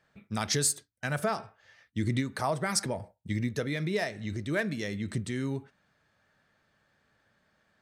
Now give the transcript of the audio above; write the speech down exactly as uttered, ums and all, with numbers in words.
not just N F L. You could do college basketball. You could do W N B A. You could do N B A. You could do